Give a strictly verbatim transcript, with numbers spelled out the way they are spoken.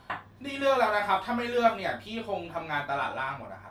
นี่เลือกแล้วนะครับถ้าไม่เลือกเนี่ยพี่คงทำงานตลาดล่างหมดนะครับ